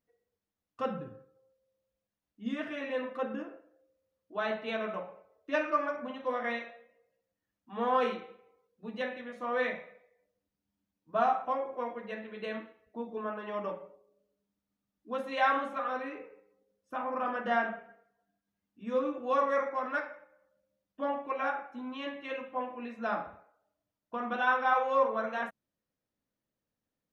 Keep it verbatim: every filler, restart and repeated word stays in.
xëdd yéexee leen xëdd waaye teel a dog teel a dog nag bu ñu ko waxee mooy bu jant bi soowee ba xonq xonq jant bi dem kooku mën nañoo dog wa siyaamu saxari saxu ramadan yooyu woor weer koor nag ponk la ci ñeenteelu ponk lislaam kon balaa ngaa woor war ngaa